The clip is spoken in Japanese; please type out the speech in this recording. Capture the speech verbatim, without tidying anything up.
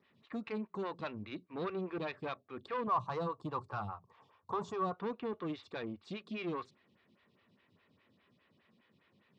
聞く健康管理モーニングライフアップ、今日の早起きドクター。今週は東京都医師会地域医療